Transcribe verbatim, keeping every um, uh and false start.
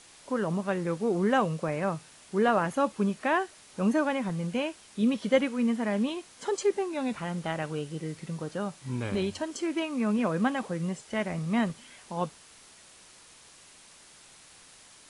그걸 넘어가려고 올라온 거예요. 올라와서 보니까 영사관에 갔는데 이미 기다리고 있는 사람이 천칠백 명에 달한다라고 얘기를 들은 거죠. 네. 근데 이 천칠백 명이 얼마나 걸리는 숫자라면 어,